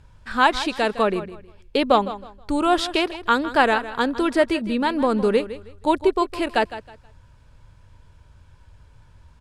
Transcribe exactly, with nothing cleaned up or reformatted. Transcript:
হার স্বীকার করেন এবং তুরস্কের আঙ্কারা আন্তর্জাতিক বিমানবন্দরে কর্তৃপক্ষের কাছে